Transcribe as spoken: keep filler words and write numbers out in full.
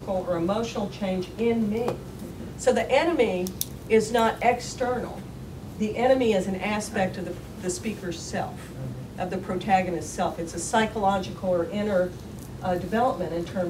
or emotional change in me. So the enemy is not external. The enemy is an aspect of the, the speaker's self, of the protagonist's self. It's a psychological or inner uh, development in terms